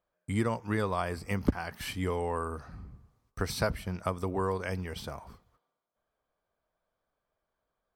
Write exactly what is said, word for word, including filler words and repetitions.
you don't realize impacts your perception of the world and yourself.